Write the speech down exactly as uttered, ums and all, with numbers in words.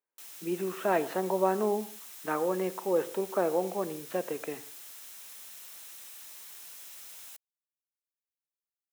Birusa izango banu, dagoeneko eztulka egongo nintzateke.